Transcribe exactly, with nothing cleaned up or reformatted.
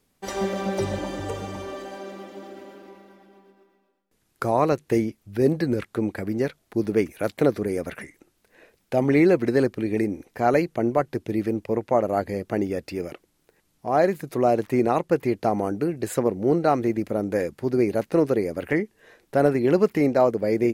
காலத்தை வென்று நிற்கும் கவிஞர் புதுவை ரத்னதுரை அவர்கள். தமிழீழ விடுதலை புலிகளின் கலை பண்பாட்டு பிரிவின் பொறுப்பாளராக பணியாற்றியவர். ஆயிரத்தி தொள்ளாயிரத்தி நாற்பத்தி எட்டாம் ஆண்டு டிசம்பர் மூன்றாம் தேதி பிறந்த புதுவை ரத்னதுரை அவர்கள் தனது எழுபத்தி ஐந்தாவது வயதை